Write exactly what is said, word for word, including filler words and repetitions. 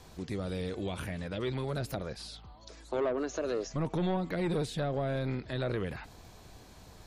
ejecutiva de U A G N. David, muy buenas tardes. Hola, buenas tardes. Bueno, ¿cómo ha caído ese agua en, en la ribera?